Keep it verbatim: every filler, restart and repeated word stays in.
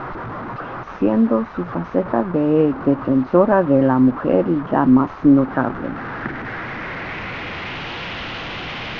siendo su faceta de defensora de la mujer la más notable.